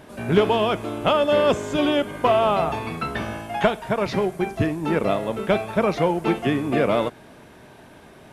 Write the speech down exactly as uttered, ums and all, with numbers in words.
Любовь, она слепа. Как хорошо быть генералом, как хорошо быть генералом.